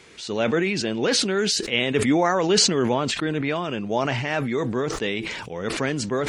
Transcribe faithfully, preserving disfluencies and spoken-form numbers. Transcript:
celebrities and listeners. And if you are a listener of On Screen and Beyond and want to have your birthday or a friend's birthday